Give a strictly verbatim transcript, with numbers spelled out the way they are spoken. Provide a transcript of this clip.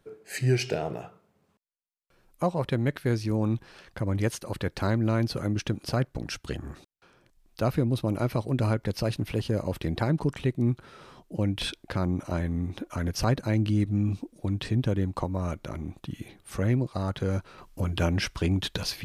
vier Sterne. Auch auf der Mac-Version kann man jetzt auf der Timeline zu einem bestimmten Zeitpunkt springen. Dafür muss man einfach unterhalb der Zeichenfläche auf den Timecode klicken und kann ein, eine Zeit eingeben und hinter dem Komma dann die Framerate und dann springt das